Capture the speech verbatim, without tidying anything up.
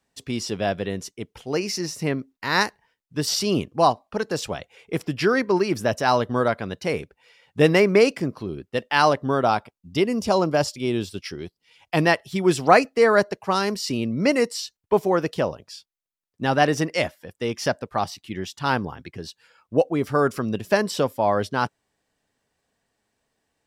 piece of evidence. It places him at the scene. Well, put it this way. If the jury believes that's Alec Murdaugh on the tape, then they may conclude that Alec Murdaugh didn't tell investigators the truth and that he was right there at the crime scene minutes before the killings. Now, that is an if, if they accept the prosecutor's timeline, because what we've heard from the defense so far is not